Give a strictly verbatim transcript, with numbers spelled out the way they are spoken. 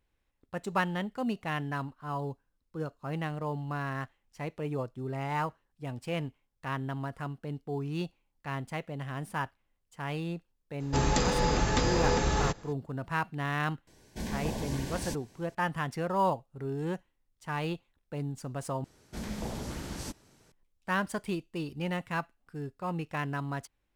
ปัจจุบันนั้นก็มีการนำเอาเปลือกหอยนางรมมาใช้ประโยชน์อยู่แล้วอย่างเช่นการนำมาทำเป็นปุ๋ยการใช้เป็นอาหารสัตว์ใช้เป็นวัสดุเพื่อปรับปรุงคุณภาพน้ำใช้เป็นวัสดุเพื่อต้านทานเชื้อโรคหรือใช้เป็นส่วนผสมตามสถิตินี่นะครับคือก็มีการนำมา